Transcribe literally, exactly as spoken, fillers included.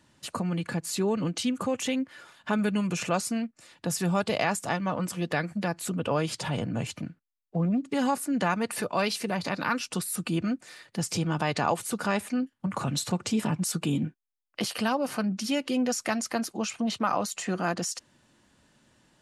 Kommunikation und Teamcoaching, haben wir nun beschlossen, dass wir heute erst einmal unsere Gedanken dazu mit euch teilen möchten. Und wir hoffen, damit für euch vielleicht einen Anstoß zu geben, das Thema weiter aufzugreifen und konstruktiv anzugehen. Ich glaube, von dir ging das ganz, ganz ursprünglich mal aus, Thyra, das